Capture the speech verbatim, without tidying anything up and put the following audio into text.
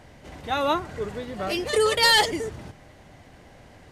क्या हुआ? इंट्रूडर्स